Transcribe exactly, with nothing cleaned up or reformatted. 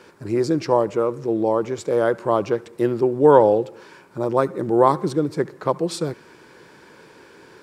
and he is in charge of the largest A I project in the world. And I'd like, and Barak is going to take a couple seconds